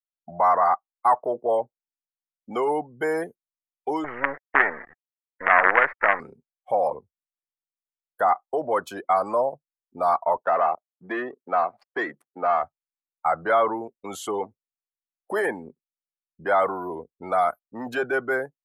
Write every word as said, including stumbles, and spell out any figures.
gbara akwụkwọ n'obe ozu King na Western Hall ka ụbọchị anọ na ọkara dị na steeti na-abịaru nso. Queen bịaruru na njedebe